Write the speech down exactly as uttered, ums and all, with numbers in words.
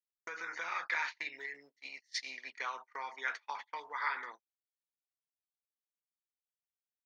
Byddwn dda gallu mynd dydd Sul i gael profiad hollol wahanol.